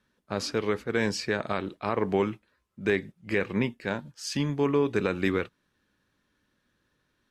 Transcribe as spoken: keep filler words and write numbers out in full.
hace referencia al árbol de Guernica, símbolo de la libertad.